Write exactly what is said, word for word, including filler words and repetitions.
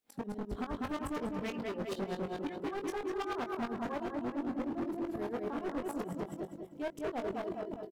to the podcast and radio show. You're going to talk about what you do for the podcast. Get to know